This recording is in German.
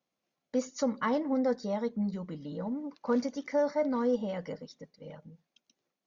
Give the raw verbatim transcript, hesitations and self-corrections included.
Bis zum einhundertjährigen Jubiläum konnte die Kirche neu hergerichtet werden.